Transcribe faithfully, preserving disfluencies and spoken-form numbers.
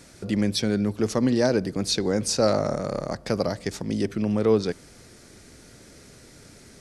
La dimensione del nucleo familiare, di conseguenza accadrà che famiglie più numerose